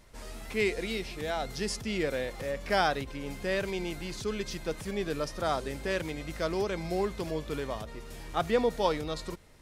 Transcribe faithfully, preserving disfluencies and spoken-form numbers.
che riesce a gestire eh, carichi in termini di sollecitazioni della strada, in termini di calore molto molto elevati. Abbiamo poi una struttura